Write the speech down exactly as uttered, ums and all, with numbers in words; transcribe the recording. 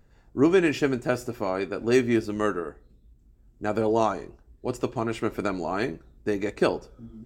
Reuven and Shimon testify that Levi is a murderer. Now they're lying. What's the punishment for them lying? They get killed. Mm-hmm.